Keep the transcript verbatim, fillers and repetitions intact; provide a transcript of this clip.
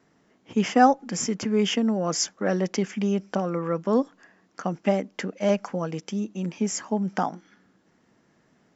he felt the situation was relatively tolerable compared to air quality in his hometown